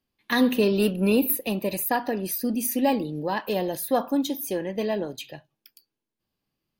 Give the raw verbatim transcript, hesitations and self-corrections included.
Anche Leibniz è interessato agli studi sulla lingua e alla sua concezione della logica.